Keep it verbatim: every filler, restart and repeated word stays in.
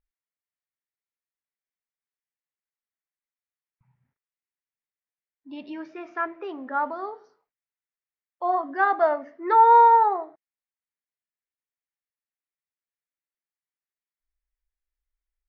Did you say something, Gobbles? Oh, Gobbles, no!